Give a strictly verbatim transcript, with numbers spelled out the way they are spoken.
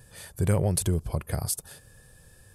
They don't want to do a podcast.